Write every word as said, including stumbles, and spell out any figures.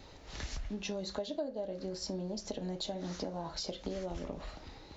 джой скажи когда родился министр в начальных делах сергей лавров